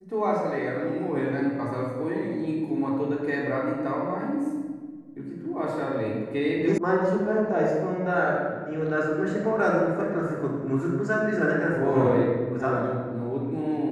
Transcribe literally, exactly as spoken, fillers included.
Tu acha, ali, ela não morreu, né? No caso, ela ficou em, em coma toda quebrada e tal, mas e o que tu acha ali? Porque deu. Mas deixa eu perguntar, isso foi um da, em uma das últimas temporadas, não foi? Que ela ficou nos últimos episódios, né? Que ela ficou Foi, foi. No, no último,